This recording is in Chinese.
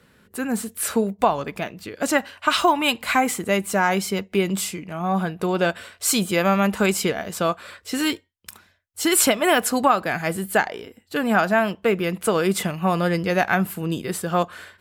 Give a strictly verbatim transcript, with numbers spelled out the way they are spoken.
真的是粗暴的感觉，而且他后面开始再加一些编曲，然后很多的细节慢慢推起来的时候，其实其实前面那个粗暴感还是在耶，就你好像被别人揍了一拳后，然后人家在安抚你的时候，